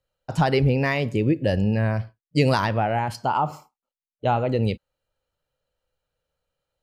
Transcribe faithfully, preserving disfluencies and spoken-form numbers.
Ở thời điểm hiện nay chị quyết định uh, dừng lại và ra startup cho các doanh nghiệp.